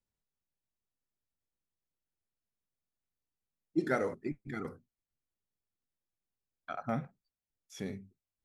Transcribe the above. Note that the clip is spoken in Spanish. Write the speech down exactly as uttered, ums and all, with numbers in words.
Ícaro, Ícaro. Ajá, sí.